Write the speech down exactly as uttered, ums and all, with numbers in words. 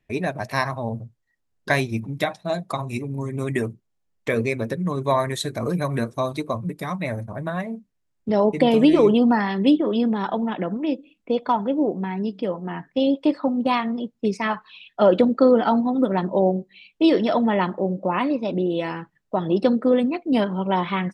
Nghĩ là bà tha hồ, cây gì cũng chấp hết, con gì cũng nuôi nuôi được, trừ khi bà tính nuôi voi nuôi sư tử thì không được thôi, chứ còn cái chó mèo thì thoải mái. Rồi ok, Tin tôi ví dụ đi. như mà ví dụ như mà ông nói đúng đi, thế còn cái vụ mà như kiểu mà cái cái không gian ấy thì sao? Ở chung cư là ông không được làm ồn. Ví dụ như ông mà làm ồn quá thì sẽ bị à, quản lý chung cư lên nhắc nhở, hoặc là hàng